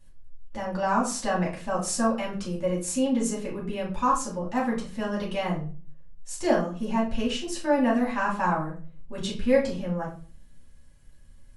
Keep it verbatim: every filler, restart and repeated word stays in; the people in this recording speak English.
Danglars' stomach felt so empty that it seemed as if it would be impossible ever to fill it again. Still, he had patience for another half hour, which appeared to him like